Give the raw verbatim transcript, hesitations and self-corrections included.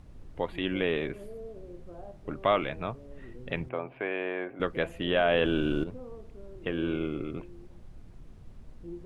posibles culpables, ¿no? Entonces lo que hacía el, el